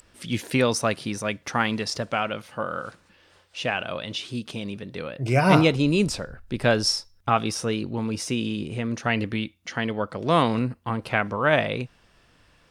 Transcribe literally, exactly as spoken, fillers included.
he feels like he's like trying to step out of her shadow, and he can't even do it. Yeah. And yet he needs her, because obviously when we see him trying to be trying to work alone on Cabaret,